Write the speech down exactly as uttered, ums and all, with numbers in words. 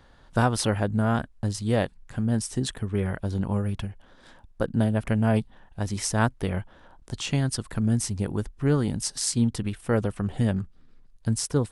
Vavasor had not as yet commenced his career as an orator, but night after night, as he sat there, the chance of commencing it with brilliance seemed to be further from him, and still